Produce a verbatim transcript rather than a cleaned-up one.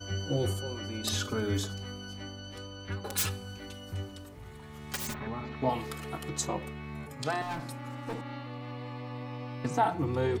all four of these screws. Last one at the top there. Is that removed?